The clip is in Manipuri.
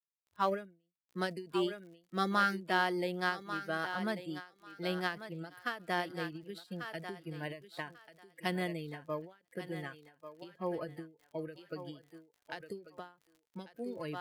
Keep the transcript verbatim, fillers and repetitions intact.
ꯃꯗꯨꯗꯤ ꯃꯃꯥꯡꯗ ꯂꯩꯉꯥꯛꯂꯤꯕ ꯑꯃꯗꯤ ꯂꯩꯉꯥꯛꯀꯤ ꯃꯈꯥꯗ ꯂꯩꯔꯤꯕꯁꯤꯡ ꯑꯗꯨꯒꯤ ꯃꯔꯛꯇ ꯈꯟꯅ ꯅꯩꯅꯕ ꯋꯥꯠꯄꯗꯨꯅ ꯏꯍꯧ ꯑꯗꯨ ꯍꯧꯔꯛꯄꯒꯤ ꯑꯇꯣꯞꯄ ꯃꯄꯨꯡ ꯑꯣꯏꯕ